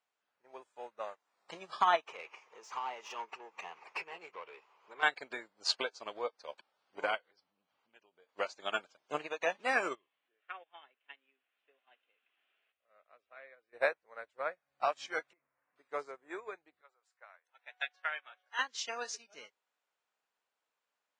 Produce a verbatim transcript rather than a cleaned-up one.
He will fall down. Can you high kick as high as Jean-Claude can? Can anybody? The man can do the splits on a worktop without his middle bit resting on anything. You want to give it a go? No! How high can you still high kick? Uh, as high as your head when I try. I'll sure kick because of you and because of Sky. Okay, thanks very much. And show us he did.